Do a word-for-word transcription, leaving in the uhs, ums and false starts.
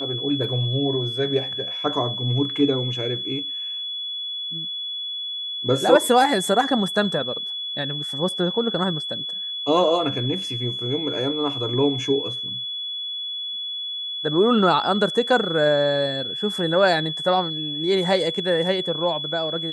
بنقول ده جمهور وازاي بيضحكوا على الجمهور كده ومش عارف ايه. بس لا هو بس الواحد الصراحه كان مستمتع برضه، يعني في وسط ده كله كان واحد مستمتع. اه اه انا كان نفسي في, في يوم من الايام ان انا احضر لهم شو اصلا. ده بيقولوا انه اندرتيكر، آه، شوف اللي هو يعني انت طبعا ليه هيئه كده، هيئه الرعب بقى والراجل